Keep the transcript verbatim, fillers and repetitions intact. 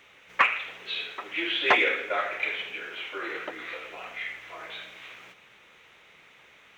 Would you see if Doctor Kissinger is free of these at lunch?